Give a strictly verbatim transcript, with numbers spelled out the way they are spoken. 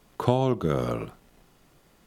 call girl,